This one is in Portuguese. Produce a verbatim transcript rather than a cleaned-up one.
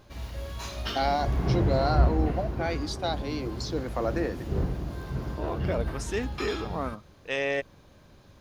a jogar o Honkai Star Rail. Você já ouviu falar dele? Pô, cara, com certeza, mano.